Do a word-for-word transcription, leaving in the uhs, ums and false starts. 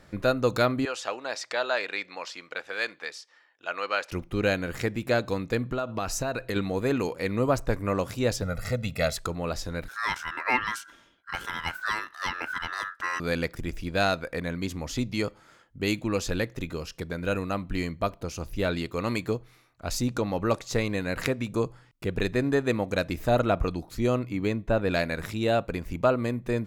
Intentando cambios a una escala y ritmo sin precedentes. La nueva estructura energética contempla basar el modelo en nuevas tecnologías energéticas como las energías renovables, la generación y almacenamiento de electricidad en el mismo sitio, vehículos eléctricos que tendrán un amplio impacto social y económico, así como blockchain energético que pretende democratizar la producción y venta de la energía principalmente